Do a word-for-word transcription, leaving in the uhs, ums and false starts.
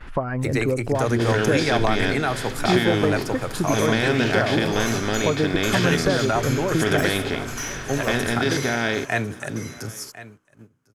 Fine. Ik denk ik, dat ik al drie jaar lang een inhoudsopgave op mijn laptop heb gehad. En, en, en this guy... En, en, en,